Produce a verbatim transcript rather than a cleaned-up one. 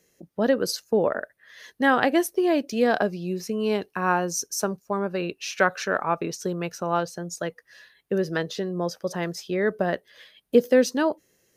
what it was for. Now, I guess the idea of using it as some form of a structure obviously makes a lot of sense. Like it was mentioned multiple times here, but if there's no